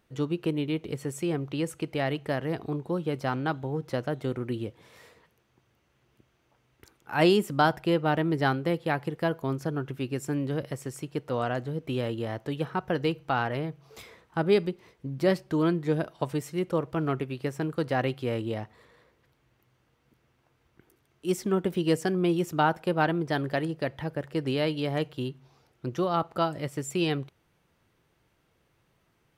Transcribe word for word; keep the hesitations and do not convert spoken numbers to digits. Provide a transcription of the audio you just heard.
जो भी candidate SSC MTS की तैयारी कर रहे हैं उनको यह जानना बहुत ज़्यादा ज़रूरी है। आइए इस बात के बारे में जानते हैं कि आखिरकार कौन सा नोटिफिकेशन जो है एसएससी के द्वारा जो है दिया गया है। तो यहाँ पर देख पा रहे हैं अभी अभी जस्ट तुरंत जो है ऑफिशियली तौर पर नोटिफिकेशन को जारी किया गया। इस नोटिफिकेशन में इस बात के बारे में जानकारी इकट्ठा करके दिया गया है कि जो आपका एसएससी एम